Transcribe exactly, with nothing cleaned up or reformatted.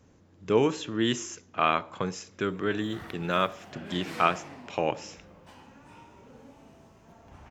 Those risks are considerable enough to give us pause.